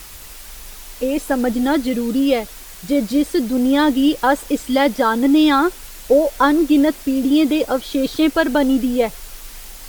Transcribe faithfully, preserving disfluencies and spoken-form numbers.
एह् समझना जरूरी ऐ जे जिस दुनिया गी अस इसलै जानने आं ओह् अनगिनत पीढ़ियें दे अवशेशें पर बनी दी ऐ।